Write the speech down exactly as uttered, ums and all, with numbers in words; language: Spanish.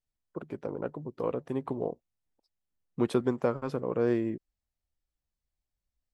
porque también la computadora tiene como muchas ventajas a la hora de,